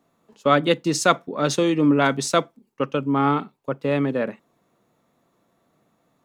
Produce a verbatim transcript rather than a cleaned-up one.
so a ƴetti sappo a sowi ɗum laabi sappo tottat ma ko temedere.